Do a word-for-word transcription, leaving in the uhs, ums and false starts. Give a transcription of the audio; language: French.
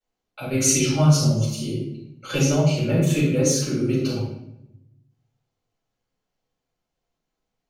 avec ses joints en mortier, présente les mêmes faiblesses que le béton.